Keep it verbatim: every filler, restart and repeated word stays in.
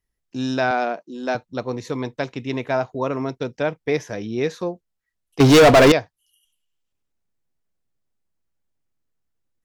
la, la, la condición mental que tiene cada jugador al momento de entrar pesa, y eso te lleva para allá.